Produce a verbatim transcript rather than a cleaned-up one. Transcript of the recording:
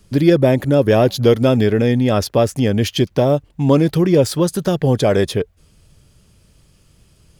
કેન્દ્રીય બેંકના વ્યાજ દરના નિર્ણયની આસપાસની અનિશ્ચિતતા મને થોડી અસ્વસ્થતા પહોંચાડે છે.